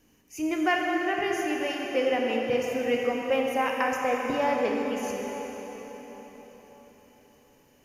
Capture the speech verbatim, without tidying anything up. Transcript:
Sin embargo, no recibe íntegramente su recompensa hasta el día del juicio.